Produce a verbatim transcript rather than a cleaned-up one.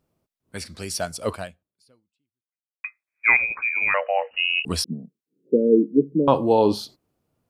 Makes complete sense. Okay. So this was